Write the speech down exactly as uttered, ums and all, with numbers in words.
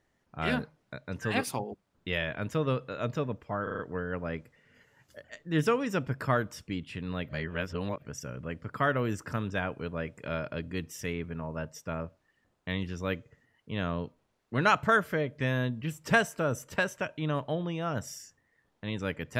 Uh, yeah, until asshole. The, yeah, until the until the part where like, there's always a Picard speech in like my Resident episode. Like Picard always comes out with like a, a good save and all that stuff, and he's just like, you know, we're not perfect, and just test us, test you know, only us. And he's like, a test